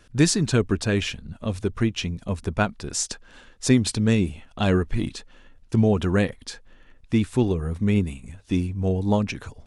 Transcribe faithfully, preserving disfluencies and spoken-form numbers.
This interpretation of the preaching of the Baptist seems to me, I repeat, the more direct, the fuller of meaning, the more logical.